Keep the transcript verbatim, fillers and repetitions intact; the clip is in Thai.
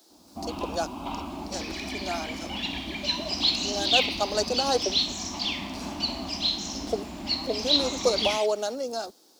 ที่ผมอยากอยากทำงานครับทำงานได้ผมทำอะไรก็ได้ผมผมผมแค่ลืมเปิดวาล์ววันนั้นเองอะ